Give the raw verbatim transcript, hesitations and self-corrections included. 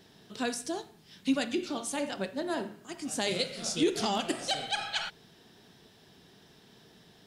Poster? He went, you can't say that. I went, no, no, I can say it. You can't.